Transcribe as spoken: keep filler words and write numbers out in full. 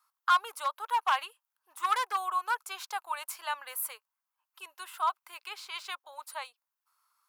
আমি যতটা পারি জোরে দৌড়ানোর চেষ্টা করেছিলাম রেসে, কিন্তু সব থেকে শেষে পৌঁছাই।